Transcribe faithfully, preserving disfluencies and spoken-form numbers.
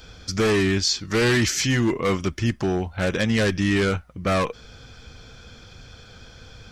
days, very few of the people had any idea about